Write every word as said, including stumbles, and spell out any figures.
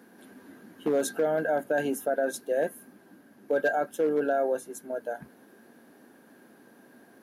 He was crowned after his father's death, but the actual ruler was his mother.